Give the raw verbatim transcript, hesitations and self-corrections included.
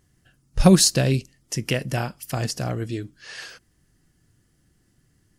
post day to get that five-star review.